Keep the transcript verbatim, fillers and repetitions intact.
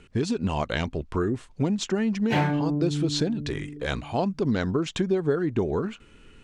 Is it not ample proof when strange men haunt this vicinity and haunt the members to their very doors?